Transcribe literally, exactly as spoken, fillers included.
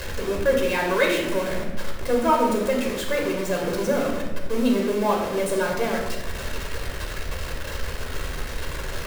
They were purging admiration for him, till Robin's adventures greatly resembled his own, when he had been wandering as a knight errant.